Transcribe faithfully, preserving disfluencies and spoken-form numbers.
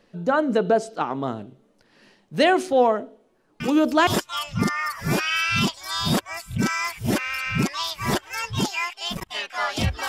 done the best a'mal. Therefore, we would like